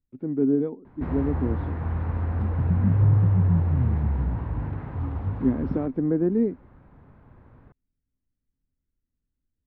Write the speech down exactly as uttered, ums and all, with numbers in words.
Bütün bedeli izlemek olsun. Yani saatin bedeli